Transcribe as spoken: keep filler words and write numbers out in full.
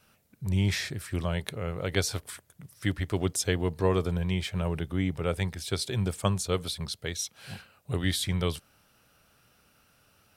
niche, if you like. Uh, I guess a f- few people would say we're broader than a niche, and I would agree, but I think it's just in the fund servicing space yeah. where we've seen those